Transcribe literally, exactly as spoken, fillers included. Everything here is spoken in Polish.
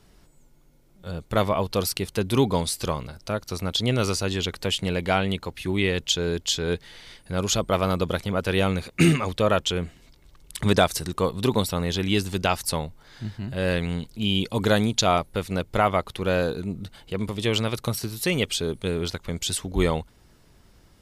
prawo autorskie w tę drugą stronę, tak? To znaczy nie na zasadzie, że ktoś nielegalnie kopiuje, czy, czy narusza prawa na dobrach niematerialnych autora, czy wydawcy, tylko w drugą stronę, jeżeli jest wydawcą mhm. y, i ogranicza pewne prawa, które, ja bym powiedział, że nawet konstytucyjnie, przy, że tak powiem, przysługują